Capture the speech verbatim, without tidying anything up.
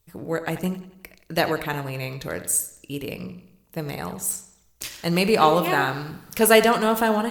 we're, I think that we're kind of leaning towards eating the males. And maybe all yeah. of them. Because I don't know if I want to